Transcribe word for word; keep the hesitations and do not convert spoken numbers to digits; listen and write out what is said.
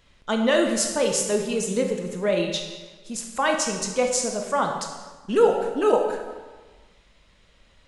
I know his face, though he is livid with rage. He's fighting to get to the front. Look, look!